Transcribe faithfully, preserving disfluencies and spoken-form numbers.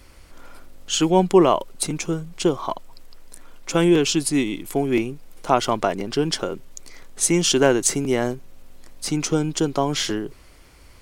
时光不老，青春正好。穿越世纪风云，踏上百年征程，新时代的青年，青春正当时。